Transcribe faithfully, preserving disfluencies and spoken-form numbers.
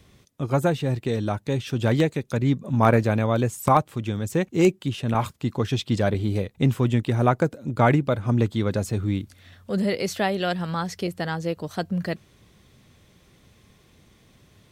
गजा शहर के इलाके शुजाइया के करीब मारे जाने वाले सात फौजियों में से एक की शनाख्त की कोशिश की जा रही है। इन फौजियों की हलाकत गाड़ी पर हमले की वजह से हुई। उधर इसराइल और हमास के इस तनाज़े को खत्म कर